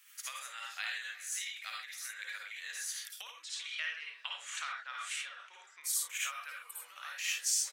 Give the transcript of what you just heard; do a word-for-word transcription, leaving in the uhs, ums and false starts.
was nach einem Sieg am liebsten in der Kabine ist und wie er den Auftakt nach vier Punkten zum Start der Rückrunde einschätzt.